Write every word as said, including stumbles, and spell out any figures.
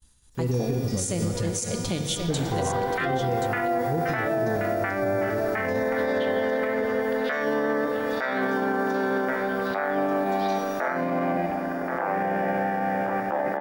I call the center's attention to this.